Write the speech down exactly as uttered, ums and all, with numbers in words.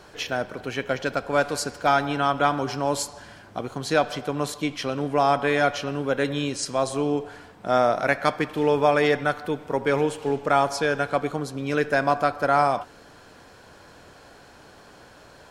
Protože každé takovéto setkání nám dá možnost, abychom si za přítomnosti členů vlády a členů vedení svazu rekapitulovali jednak tu proběhlou spolupráci, jednak abychom zmínili témata, která